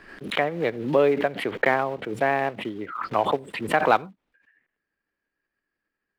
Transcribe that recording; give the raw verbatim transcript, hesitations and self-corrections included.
Cái việc bơi tăng chiều cao thực ra thì nó không chính xác lắm.